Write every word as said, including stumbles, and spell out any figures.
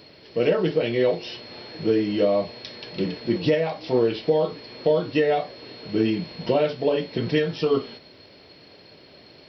But everything else, the uh, the, the gap for a spark, spark gap, the glass plate condenser,